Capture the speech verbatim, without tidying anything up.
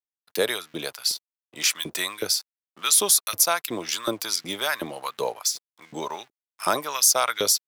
Loterijos bilietas. Išmintingas, visus atsakymus žinantis gyvenimo vadovas. Guru, angelas sargas,